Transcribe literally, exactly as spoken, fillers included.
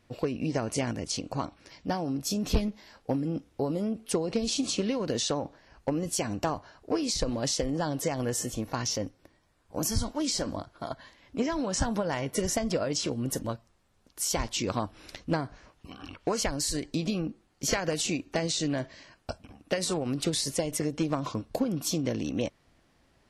会遇到这样的情况。那我们今天我们我们昨天星期六的时候，我们讲到为什么神让这样的事情发生，我是说为什么哈？你让我上不来，这个三九二七我们怎么下去哈？那我想是一定下得去，但是呢，呃、但是我们就是在这个地方很困境的里面。